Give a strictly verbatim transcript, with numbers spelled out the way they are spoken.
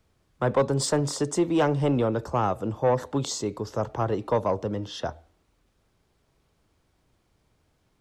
Mae bod yn sensitif i anghenion y claf yn hollbwysig wrth ddarparu gofal dementia.